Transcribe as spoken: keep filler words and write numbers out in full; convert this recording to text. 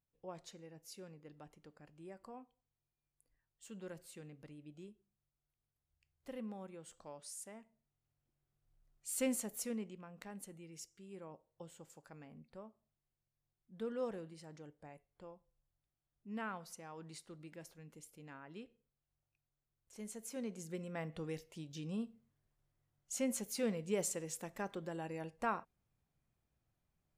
o accelerazioni del battito cardiaco, sudorazione e brividi, tremori o scosse, sensazione di mancanza di respiro o soffocamento, dolore o disagio al petto, nausea o disturbi gastrointestinali, sensazione di svenimento o vertigini, sensazione di essere staccato dalla realtà